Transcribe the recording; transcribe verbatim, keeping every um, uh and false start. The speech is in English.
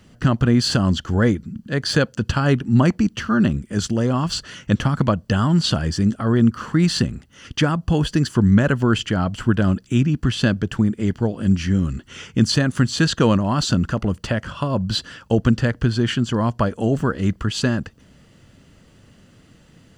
companies sounds great, except the tide might be turning as layoffs and talk about downsizing are increasing. Job postings for metaverse jobs were down eighty percent between April and June. In San Francisco and Austin, a couple of tech hubs, open tech positions are off by over eight percent.